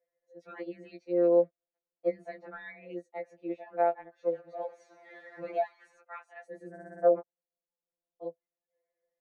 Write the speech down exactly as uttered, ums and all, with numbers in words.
It's really easy to incentivize execution without actual results. And again, this is a process. This is a